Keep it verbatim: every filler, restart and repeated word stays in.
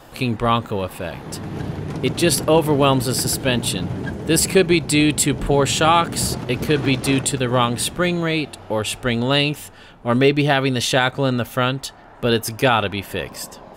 Bronco effect. It just overwhelms the suspension. This could be due to poor shocks, it could be due to the wrong spring rate or spring length, or maybe having the shackle in the front, but it's gotta be fixed.